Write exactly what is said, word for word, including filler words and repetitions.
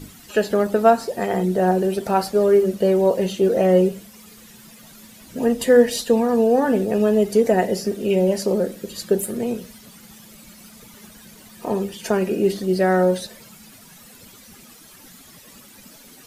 just north of us, and uh, there's a possibility that they will issue a winter storm warning, and when they do that, it's an E A S alert, which is good for me. Oh, I'm just trying to get used to these arrows.